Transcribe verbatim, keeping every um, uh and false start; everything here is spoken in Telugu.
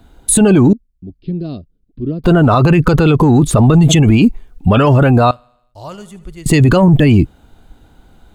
సునలు ముఖ్యంగా పురాతన నాగరికతలకు సంబంధించినవి మనోహరంగా ఆలోచింపజేసేవిగా ఉంటాయి.